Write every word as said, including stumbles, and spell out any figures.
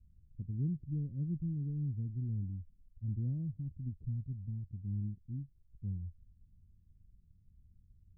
but the rinse blow everything away regularly, and they all have to be carted back again each spring.